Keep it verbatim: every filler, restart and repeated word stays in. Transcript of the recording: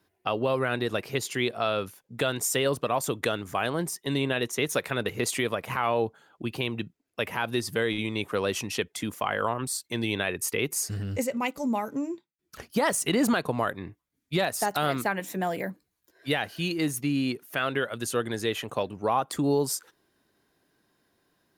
a well-rounded like history of gun sales, but also gun violence in the United States, like kind of the history of like how we came to like have this very unique relationship to firearms in the United States. Mm-hmm. Is it Michael Martin? Yes, it is Michael Martin. Yes. That's why um, it sounded familiar. Yeah, he is the founder of this organization called Raw Tools.